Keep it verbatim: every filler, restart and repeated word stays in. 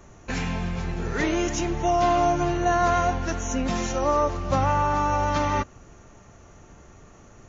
Reaching for a love that seems so far.